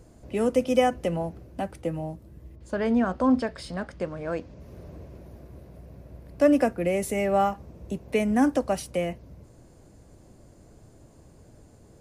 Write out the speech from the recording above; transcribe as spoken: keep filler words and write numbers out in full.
病的であってもなくても、それには頓着しなくてもよい。とにかく冷静は一遍何とかして